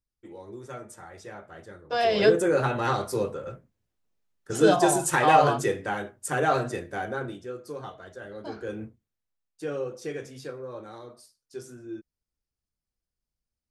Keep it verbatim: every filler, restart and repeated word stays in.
网络上查一下白酱怎么做，因为这个还蛮好做的。可是就是材料很简单，哦、材料很简单，那你就做好白酱以后，就跟、嗯、就切个鸡胸肉，然后就是